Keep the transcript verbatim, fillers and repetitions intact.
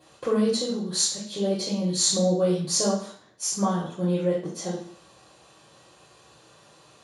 Prater, who was speculating in a small way himself, smiled when he read the tale.